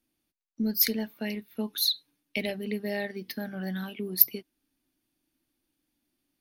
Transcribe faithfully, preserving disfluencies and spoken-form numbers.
Mozilla Firefox erabili behar ditudan ordenagailu guztietan.